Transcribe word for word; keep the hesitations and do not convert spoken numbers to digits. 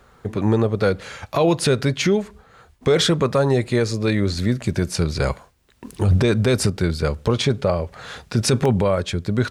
Мене питають, а оце ти чув? Перше питання, яке я задаю, звідки ти це взяв? Де, де це ти взяв? Прочитав? Ти це побачив? Тобі